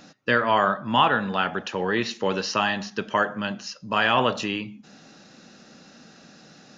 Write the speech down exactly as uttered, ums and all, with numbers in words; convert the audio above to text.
There are modern laboratories for the science departments biology,